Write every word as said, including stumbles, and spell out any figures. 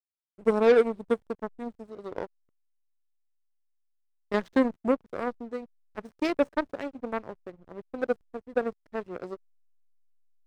Generell irgendwie gedüpfte Parfüms, also auch, ja stimmt, Schmuck ist auch so 'n Ding. Also okay, das kannst du eigentlich dem Mann ausdenken, aber ich finde, das passiert dann nicht casual. Also